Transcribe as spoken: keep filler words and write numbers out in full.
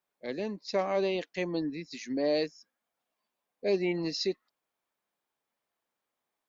Ala netta ara yeqqimen di tejmaɛt ad ines i Tom.